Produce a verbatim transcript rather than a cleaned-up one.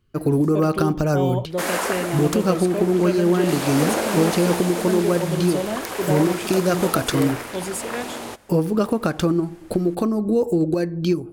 ku luguudo lwa Kampala Road bw'otuuka ku nkulungo y'ewandegeya otera ku mukono gwa ddyo onokkirizako katono ovugako katono ku mukono gwo ogwa ddyo